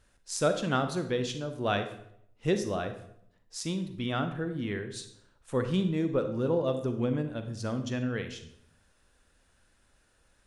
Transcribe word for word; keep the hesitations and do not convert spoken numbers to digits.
Such an observation of life, his life, seemed beyond her years, for he knew but little of the women of his own generation.